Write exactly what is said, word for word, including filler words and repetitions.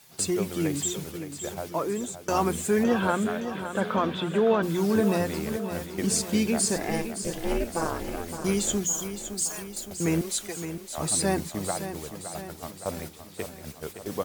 Og ønskede om at følge ham, der kom til jorden julenat i skikkelse af et barn, Jesus, menneske og sand.